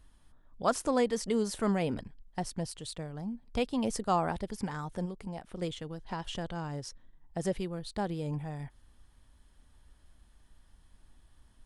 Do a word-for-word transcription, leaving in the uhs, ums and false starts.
"What's the latest news from Raymond?" asked Mister Sterling, taking a cigar out of his mouth and looking at Felicia with half-shut eyes, as if he were studying her.